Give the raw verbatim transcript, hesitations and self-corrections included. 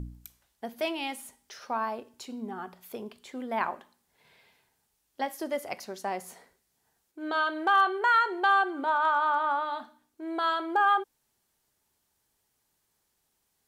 The thing is, try to not think too loud. Let's do this exercise. Ma, ma, ma, ma, ma, ma, ma.